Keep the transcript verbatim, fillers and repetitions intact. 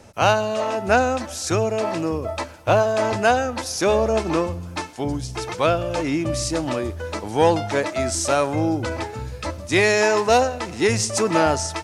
А нам все равно, а нам все равно, пусть боимся мы волка и сову. Дело есть у нас